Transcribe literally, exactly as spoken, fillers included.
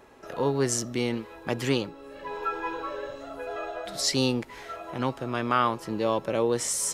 Always been my dream to sing and open my mouth in the opera. I was